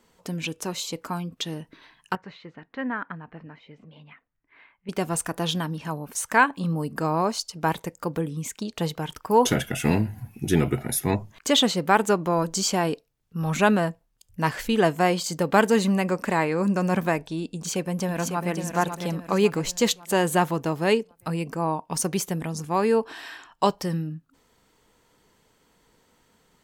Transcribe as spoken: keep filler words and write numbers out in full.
tym, że coś się kończy, a coś się zaczyna, a na pewno się zmienia. Witam Was Katarzyna Michałowska i mój gość Bartek Kobyliński. Cześć Bartku. Cześć Kasiu. Dzień dobry Państwu. Cieszę się bardzo, bo dzisiaj możemy na chwilę wejść do bardzo zimnego kraju, do Norwegii i dzisiaj będziemy dzisiaj rozmawiali będziemy z Bartkiem rozmawiali, o jego ścieżce zawodowej, o jego osobistym rozwoju, o tym,